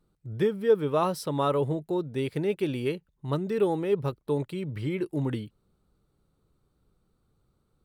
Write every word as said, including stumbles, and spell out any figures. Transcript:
दिव्य विवाह समारोहों को देखने के लिए मंदिरों में भक्तों की भीड़ उमड़ी।